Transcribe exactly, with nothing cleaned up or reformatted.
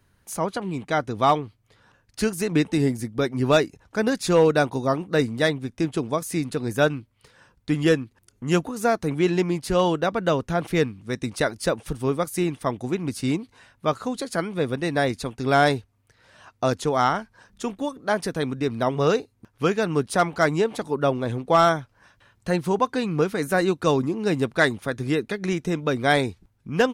sáu trăm nghìn ca tử vong. Trước diễn biến tình hình dịch bệnh như vậy, các nước châu Âu đang cố gắng đẩy nhanh việc tiêm chủng vaccine cho người dân. Tuy nhiên, nhiều quốc gia thành viên Liên minh châu Âu đã bắt đầu than phiền về tình trạng chậm phân phối vaccine phòng covid mười chín và không chắc chắn về vấn đề này trong tương lai. Ở châu Á, Trung Quốc đang trở thành một điểm nóng mới, với gần một trăm ca nhiễm trong cộng đồng ngày hôm qua. Thành phố Bắc Kinh mới phải ra yêu cầu những người nhập cảnh phải thực hiện cách ly thêm bảy ngày, nâng